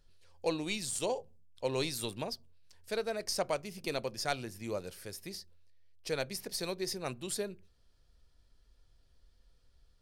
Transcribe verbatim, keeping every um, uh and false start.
Ο Λουίζο, ο Λοΐζος μας, φαίνεται να εξαπατήθηκε από τις άλλες δύο αδερφές της και να πίστεψε ότι συναντούσαν